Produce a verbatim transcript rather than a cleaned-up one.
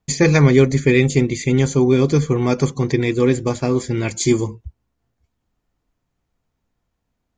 Esta es la mayor diferencia en diseño sobre otros formatos contenedores basados en archivo.